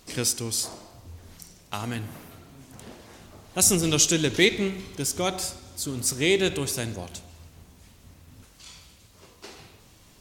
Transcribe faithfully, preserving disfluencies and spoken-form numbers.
Christus. Amen. Lasst uns in der Stille beten, bis Gott zu uns redet durch sein Wort.